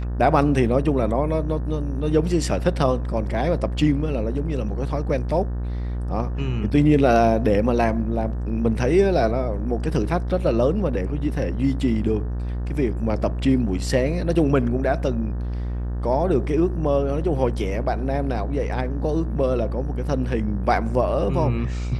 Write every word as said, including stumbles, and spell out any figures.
Đá banh thì nói chung là nó nó nó nó, nó giống như sở thích hơn, còn cái mà tập gym là nó giống như là một cái thói quen tốt đó. Ừ. Tuy nhiên là để mà làm làm mình thấy là nó một cái thử thách rất là lớn mà để có thể duy trì được cái việc mà tập gym buổi sáng. Nói chung mình cũng đã từng có được cái ước mơ, nói chung hồi trẻ bạn nam nào cũng vậy, ai cũng có ước mơ là có một cái thân hình vạm vỡ, phải không?